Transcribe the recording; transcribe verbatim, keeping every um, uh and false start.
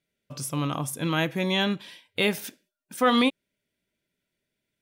to someone else, in my opinion. If, for me,